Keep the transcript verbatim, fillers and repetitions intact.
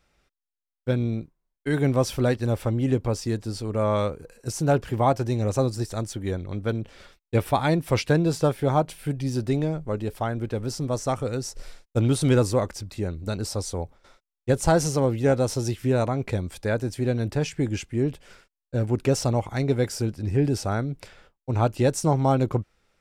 wenn irgendwas vielleicht in der Familie passiert ist oder es sind halt private Dinge, das hat uns nichts anzugehen. Und wenn der Verein Verständnis dafür hat, für diese Dinge, weil der Verein wird ja wissen, was Sache ist, dann müssen wir das so akzeptieren. Dann ist das so. Jetzt heißt es aber wieder, dass er sich wieder rankämpft. Der hat jetzt wieder ein Testspiel gespielt, äh, wurde gestern auch eingewechselt in Hildesheim und hat jetzt nochmal eine